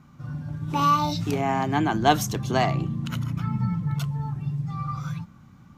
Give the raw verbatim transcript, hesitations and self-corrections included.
Play. Yeah, Nana loves to play.